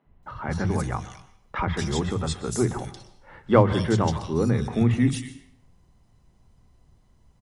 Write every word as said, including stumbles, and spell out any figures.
还在洛阳，他是刘秀的死对头，要是知道河内空虚，